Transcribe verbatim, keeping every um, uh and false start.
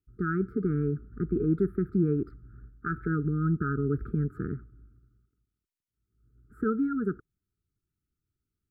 died today at the age of fifty-eight after a long battle with cancer. Sylvia was a